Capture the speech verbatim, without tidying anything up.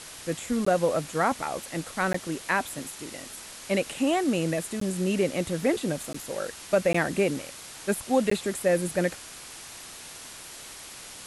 the true level of dropouts and chronically absent students. And it can mean that students need an intervention of some sort, but they aren't getting it. The school district says it's going to